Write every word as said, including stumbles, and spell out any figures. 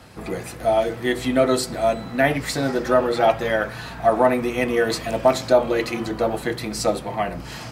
With. Uh, if you notice, uh, ninety percent of the drummers out there are running the in-ears and a bunch of double eighteens or double fifteen subs behind them.